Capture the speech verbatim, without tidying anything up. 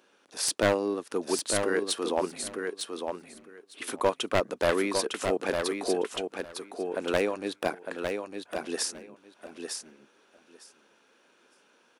The spell of the wood spirits was on him. Spirits was on him. He forgot about the berries at fourpence a quart, fourpence a quart, and lay on his back, and lay on his back, and listened, and listened.